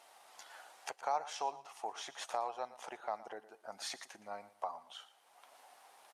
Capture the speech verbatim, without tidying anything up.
The car sold for six thousand three hundred sixty-nine pounds.